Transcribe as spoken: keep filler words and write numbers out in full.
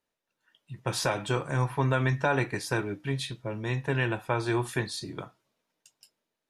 Il passaggio è un fondamentale che serve principalmente nella fase offensiva.